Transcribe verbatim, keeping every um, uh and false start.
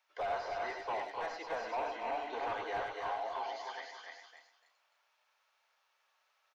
Pass dépend principalement du nombre de variables à enregistrer.